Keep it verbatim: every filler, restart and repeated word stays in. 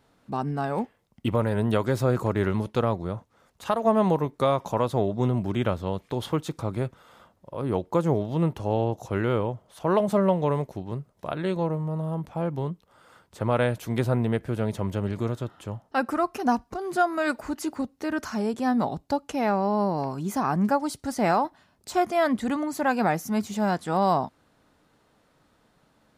맞나요? 이번에는 역에서의 거리를 묻더라고요. 차로 가면 모를까 걸어서 오 분은 무리라서 또 솔직하게 어, 역까지 오 분은 더 걸려요. 설렁설렁 걸으면 구 분, 빨리 걸으면 한 팔 분. 제 말에 중개사님의 표정이 점점 일그러졌죠. 아, 그렇게 나쁜 점을 고지 곧대로 다 얘기하면 어떡해요. 이사 안 가고 싶으세요? 최대한 두루뭉술하게 말씀해 주셔야죠.